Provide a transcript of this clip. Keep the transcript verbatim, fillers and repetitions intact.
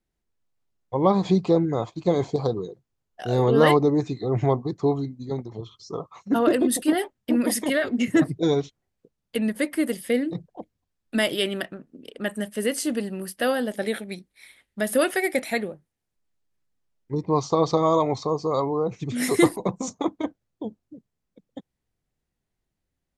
والله في كام في كام افيه حلو يعني. يعني والله والله. هو ده بيتك، امال بيت هوفي دي جامده فشخ الصراحه. هو المشكله المشكله بجد ان فكره الفيلم ما يعني ما, ما تنفذتش بالمستوى اللي تليق بيه. بس هو الفكره كانت حلوه. ميت مصاصه على مصاصه ابو غالي بيتوصل.